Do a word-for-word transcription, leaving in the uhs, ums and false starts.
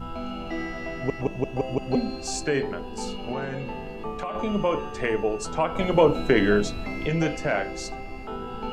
Statements. When talking about tables, talking about figures in the text,